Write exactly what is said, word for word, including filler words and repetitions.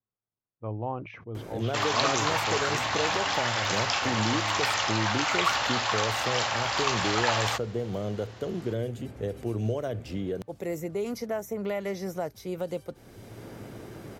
The launch was also Na verdade, nós queremos provocar, né, políticas públicas que possam atender a essa demanda tão grande é, por moradia. O presidente da Assembleia Legislativa, deputado...